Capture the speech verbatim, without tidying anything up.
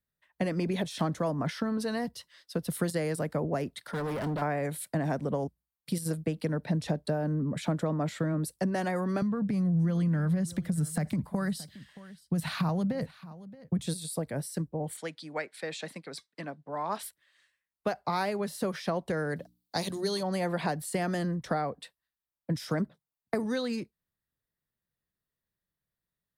And it maybe had chanterelle mushrooms in it. So it's a frisée is like a white curly endive, and it had little pieces of bacon or pancetta and chanterelle mushrooms. And then I remember being really nervous really because nervous the second course, the second course was halibut, halibut, which is just like a simple flaky white fish. I think it was in a broth. But I was so sheltered. I had really only ever had salmon, trout, and shrimp. I really